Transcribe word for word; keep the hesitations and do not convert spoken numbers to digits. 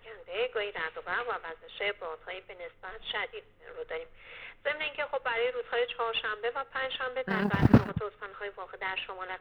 گاهی در واقع و وزش بادهای به نسبت شدید رو داریم. ضمن اینکه خب برای روزهای چهارشنبه و پنجشنبه در بعضی نقاط استان‌های واقع در شمال